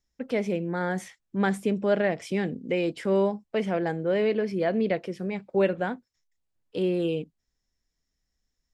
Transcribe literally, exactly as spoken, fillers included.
porque así hay más, más tiempo de reacción. De hecho, pues hablando de velocidad, mira que eso me acuerda, eh,